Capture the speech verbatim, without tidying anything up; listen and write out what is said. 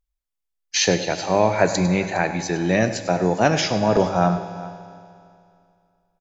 شرکت‌ها هزینه تعویض لنز و روغن شما رو هم